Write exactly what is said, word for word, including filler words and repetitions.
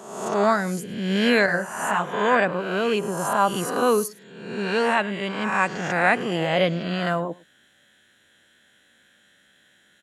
storms near South Florida, but really to the southeast coast, we really haven't been impacted directly yet. And, you know,